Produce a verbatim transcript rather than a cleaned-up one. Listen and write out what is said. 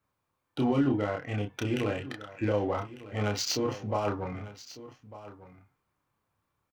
Tuvo lugar en el Clear Lake, Iowa, en el Surf Ballroom.